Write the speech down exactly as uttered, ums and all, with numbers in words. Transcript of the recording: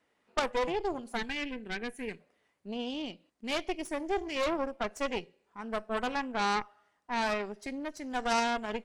இப்ப தெரியுது உன் சமையலின் ரகசியம். நீ நேற்றுக்கு செஞ்சிருந்தியே ஒரு பச்சடி, அந்த புடலங்காய் சின்ன சின்னதா நறுக்கி